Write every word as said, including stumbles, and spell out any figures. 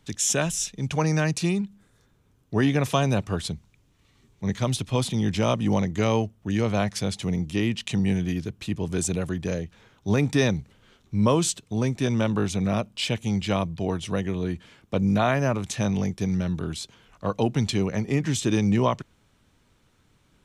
success in twenty nineteen, where are you going to find that person? When it comes to posting your job, you want to go where you have access to an engaged community that people visit every day. LinkedIn. Most LinkedIn members are not checking job boards regularly, but nine out of ten LinkedIn members are open to and interested in new opportunities.